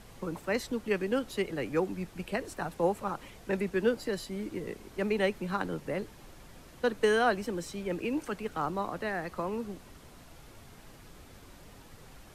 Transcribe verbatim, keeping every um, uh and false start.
på en frisk. Nu bliver vi nødt til, eller jo, vi, vi kan starte forfra, men vi bliver nødt til at sige, øh, jeg mener ikke, vi har noget valg. Så er det bedre ligesom at sige, jamen inden for de rammer, og der er kongehus